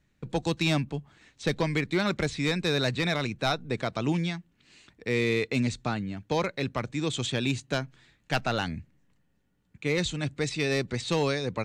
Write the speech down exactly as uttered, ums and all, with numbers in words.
poco tiempo se convirtió en el presidente de la Generalitat de Cataluña eh, en España por el Partido Socialista Catalán, que es una especie de P S O E, de